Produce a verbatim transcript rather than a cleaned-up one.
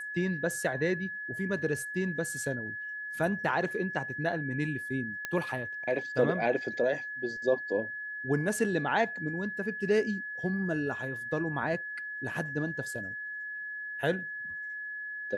مدرستين بس اعدادي وفي مدرستين بس ثانوي. فانت عارف انت هتتنقل منين لفين طول حياتك. عارف طريق، تمام. عارف انت رايح بالظبط. اه. والناس اللي معاك من وانت في ابتدائي هم اللي هيفضلوا معاك لحد ما انت في ثانوي. حلو.